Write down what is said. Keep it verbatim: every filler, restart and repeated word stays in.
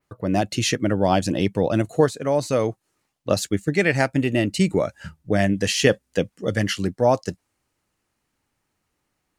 when that tea shipment arrives in April. And of course, it also, lest we forget, it happened in Antigua when the ship that eventually brought the